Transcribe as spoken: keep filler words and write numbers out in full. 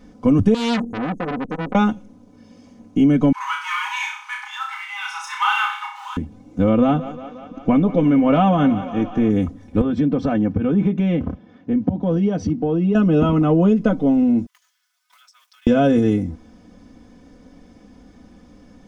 con ustedes, y me comprometí a venir. Me pidió que viniera esa semana y no pude. De verdad, cuando conmemoraban este, los doscientos años, pero dije que en pocos días, si podía, me daba una vuelta con, con las autoridades de